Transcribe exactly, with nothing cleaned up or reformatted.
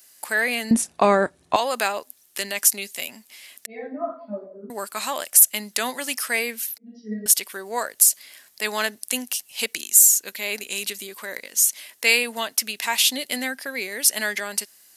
Aquarians are all about the next new thing. They are not, however, workaholics and don't really crave materialistic rewards. They want to think hippies, okay, the age of the Aquarius. They want to be passionate in their careers and are drawn to